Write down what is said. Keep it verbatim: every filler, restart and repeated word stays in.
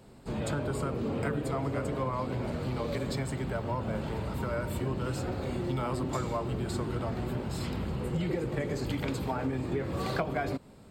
We turned us up every time we got to go out and, you know, get a chance to get that ball back. And I feel like that fueled us. And, you know, that was a part of why we did so good on defense. You get a pick as a defensive lineman. We have a couple guys